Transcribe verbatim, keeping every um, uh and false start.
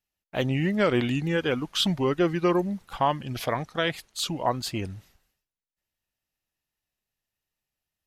Eine jüngere Linie der Luxemburger wiederum kam in Frankreich zu Ansehen.